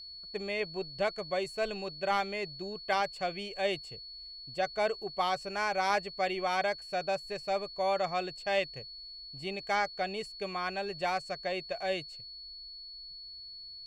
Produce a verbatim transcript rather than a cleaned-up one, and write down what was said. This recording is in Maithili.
भारतमे बुद्धक बैसल मुद्रामे दूटा छवि अछि, जकर उपासना राज परिवारक सदस्यसभ कऽ रहल छथि, जिनका कनिष्क मानल जा सकैत अछि।